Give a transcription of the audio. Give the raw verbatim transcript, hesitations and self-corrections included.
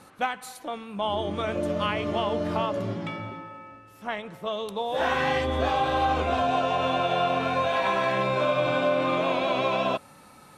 That's the moment I woke up. Thank the Lord. Thank the Lord.